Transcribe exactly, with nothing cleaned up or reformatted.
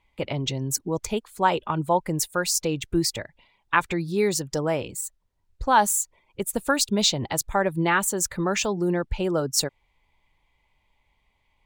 rocket engines will take flight on Vulcan's first stage booster, after years of delays. Plus, it's the first mission as part of NASA's Commercial Lunar Payload Service.